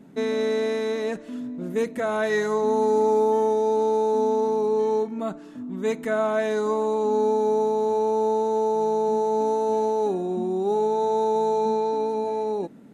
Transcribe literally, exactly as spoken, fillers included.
וכיום וכיום